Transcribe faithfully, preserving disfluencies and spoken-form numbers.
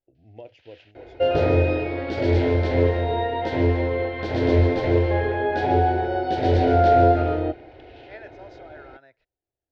much, much more successful.